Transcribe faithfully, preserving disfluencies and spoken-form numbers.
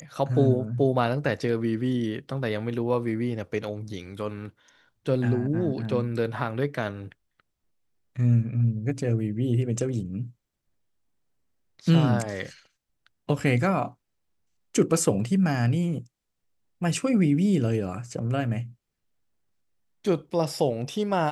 เขาปูเออปูมาตั้งแต่เจอวีวีตั้งแต่ยังไม่รู้ว่าวีวีเนี่ยเป็นองค์หญิงจนจนอ่ารู้อ่าอ่าจนเดินทางด้วยกันเออเออก็เจอวีวีที่เป็นเจ้าหญิงอืใช่มโอเคก็จุดประสงค์ที่มานี่มาช่วยวีวีเลยเหรอจำได้ไหมจุดประสงค์ที่มา